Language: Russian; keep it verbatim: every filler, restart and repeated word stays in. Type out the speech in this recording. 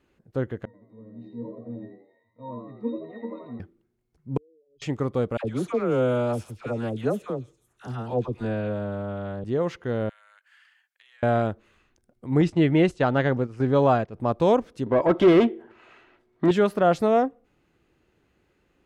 Только как... Очень крутой продюсер э, со стороны агентства, ага. опытная э, девушка. Э, мы с ней вместе, она как бы завела этот мотор, типа, окей, ничего страшного.